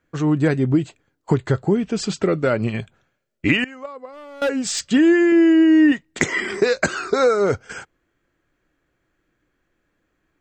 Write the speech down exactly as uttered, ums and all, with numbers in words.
же у дяди быть хоть какое-то сострадание. Иловайский!